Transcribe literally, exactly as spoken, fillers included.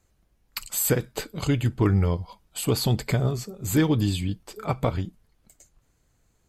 sept rue du Pôle Nord, soixante-quinze, zéro dix-huit à Paris